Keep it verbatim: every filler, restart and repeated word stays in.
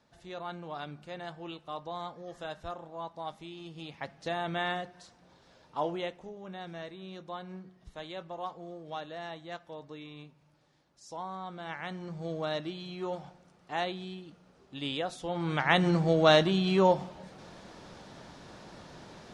مسافرا وأمكنه القضاء ففرط فيه حتى مات، أو يكون مريضا فيبرأ ولا يقضي، صام عنه وليه أي ليصم عنه وليه